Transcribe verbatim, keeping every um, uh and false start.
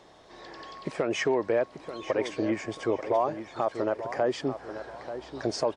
If you're unsure about what extra nutrients to apply after an application, consult